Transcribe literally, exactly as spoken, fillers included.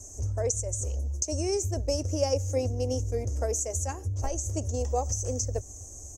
Processing. To use the B P A-free mini food processor, place the gearbox into the